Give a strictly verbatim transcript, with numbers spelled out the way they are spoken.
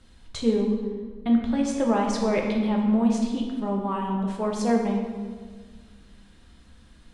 two. And place the rice where it can have moist heat for a while before serving.